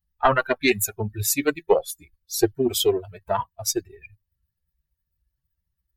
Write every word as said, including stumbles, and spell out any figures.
Ha una capienza complessiva di posti, seppur solo la metà a sedere.